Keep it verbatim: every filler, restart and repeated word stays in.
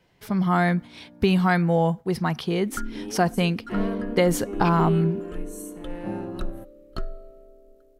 from home, being home more with my kids. So I think there's um,